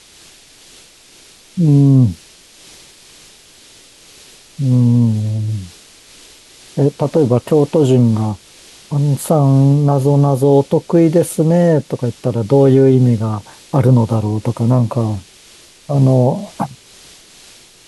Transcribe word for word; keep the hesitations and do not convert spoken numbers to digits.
うん、うん。え、例えば京都人が、アンさん、なぞなぞお得意ですね、とか言ったらどういう意味があるのだろうとか、なんか、あの、